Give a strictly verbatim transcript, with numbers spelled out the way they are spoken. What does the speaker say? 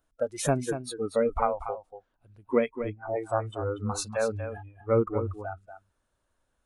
Their descendants were very powerful, and the great King Alexander of Macedonia rode one of them.